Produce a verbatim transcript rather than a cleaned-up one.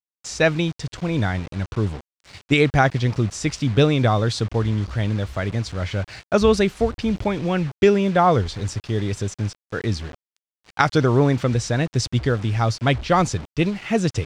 seventy to twenty-nine in approval. The aid package includes sixty billion dollars supporting Ukraine in their fight against Russia, as well as a fourteen point one billion dollars in security assistance for Israel. After the ruling from the Senate, the Speaker of the House, Mike Johnson, didn't hesitate